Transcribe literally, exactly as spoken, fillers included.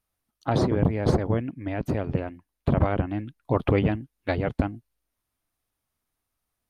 Hasiberria zegoen meatze aldean, Trapagaranen, Ortuellan, Gallartan...